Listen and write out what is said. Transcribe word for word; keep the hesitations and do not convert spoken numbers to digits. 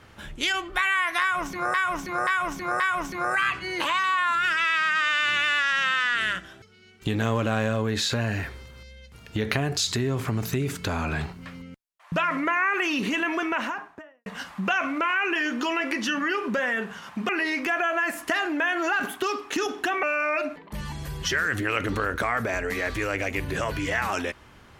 You better go through, through, through, through rotten hell! You know what I always say? You can't steal from a thief, darling. Bob Marley, hit him with my hot pad. Bob Marley, gonna get you real bad. Billy got a nice ten man lobster cucumber. Sure, if you're looking for a car battery, I feel like I could help you out.